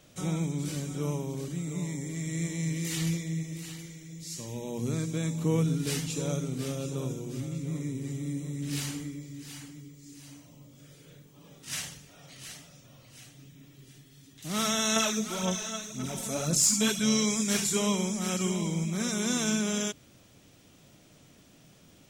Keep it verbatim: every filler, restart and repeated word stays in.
داری صاحب کل کربلایی با نفس بدون تو حرومه